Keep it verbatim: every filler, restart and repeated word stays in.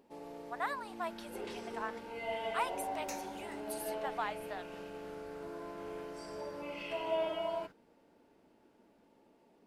When I leave my kids in kindergarten, I expect you to supervise them.